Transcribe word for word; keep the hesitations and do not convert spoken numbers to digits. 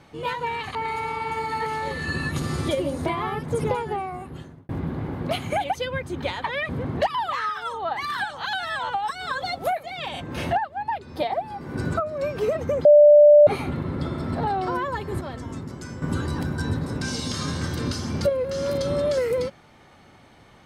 Never getting back together. You two were together? No! No! No! Oh, oh, that's we're, sick! No, we're not gay. Oh my goodness. Oh, oh I like this one.